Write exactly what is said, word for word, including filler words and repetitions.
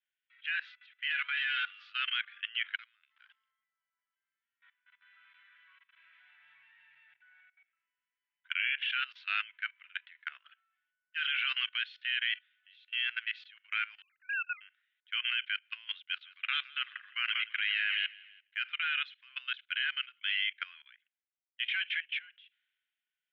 Часть первая. Замок некроманта. Крыша замка протекала. Я лежал на постели и с ненавистью правил взглядом темное пятно с безвозвратно рваными краями, которое расплывалось прямо над моей головой. Еще чуть-чуть,